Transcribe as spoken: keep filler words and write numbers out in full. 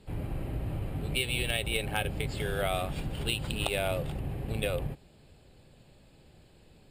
will give you an idea on how to fix your uh, leaky uh, window.